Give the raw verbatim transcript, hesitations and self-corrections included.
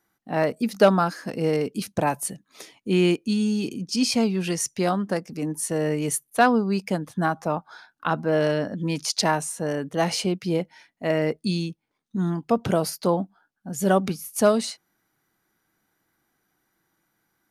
E, i w domach, y, i w pracy. I i dzisiaj już jest piątek, więc, y, jest cały weekend na to, aby mieć czas, y, dla siebie, e, i, mm, po prostu zrobić coś